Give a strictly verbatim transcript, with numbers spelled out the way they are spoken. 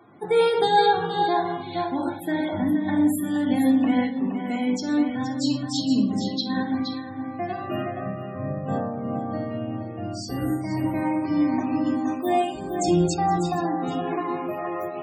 滴答，我在暗暗思量，该不该将它轻轻地插。